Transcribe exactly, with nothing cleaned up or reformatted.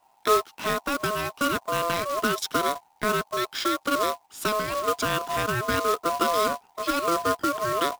एक खेती बना के अपना लाइफ पास करो और अपने क्षेत्र में समान विचारधारा वाले अपने या लोगों को ढूंढो।